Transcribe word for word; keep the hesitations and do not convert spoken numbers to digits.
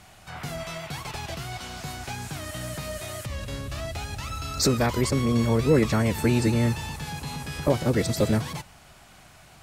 So Valkyrie, some minion horde, Warrior Giant, Freeze again. Oh, I can upgrade some stuff now.